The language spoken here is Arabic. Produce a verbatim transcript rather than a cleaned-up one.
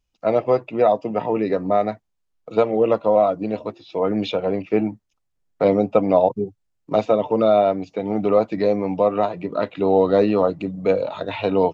انا اخويا الكبير على طول بيحاول يجمعنا، زي ما بقول لك هو قاعدين اخواتي الصغيرين مشغلين فيلم، فاهم انت، بنقعد مثلا اخونا مستنينه دلوقتي جاي من بره، هيجيب اكل وهو جاي، وهيجيب حاجه حلوه